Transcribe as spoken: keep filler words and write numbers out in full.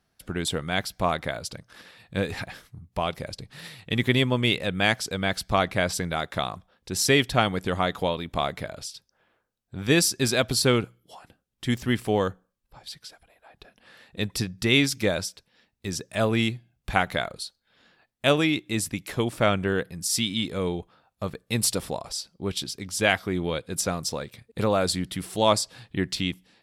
producer at Max Podcasting. Uh, podcasting. And you can email me at max at max podcasting dot com to save time with your high-quality podcast. This is episode one, two, three, four, five, six, seven, eight, nine, ten. And today's guest is Ellie Packhouse. Ellie is the co-founder and C E O of InstaFloss, which is exactly what it sounds like. It allows you to floss your teeth